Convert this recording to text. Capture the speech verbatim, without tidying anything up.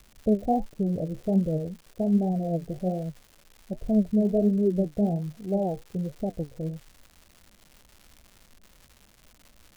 In costume of a Sunday, some manner of the hair, at times nobody knew but them, lost in the sepulchre.